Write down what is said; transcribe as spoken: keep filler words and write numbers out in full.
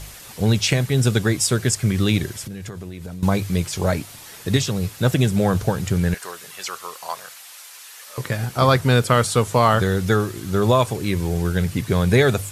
Only champions of the Great Circus can be leaders. Minotaur believed that might makes right. Additionally, nothing is more important to a Minotaur than his or her honor. Okay, I like Minotaurs so far. They're they're they're lawful evil. We're going to keep going. They are the